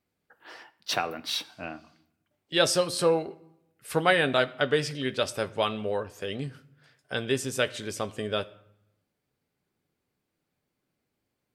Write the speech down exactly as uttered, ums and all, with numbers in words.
challenge. Uh, yeah, so so from my end, I, I basically just have one more thing, and this is actually something that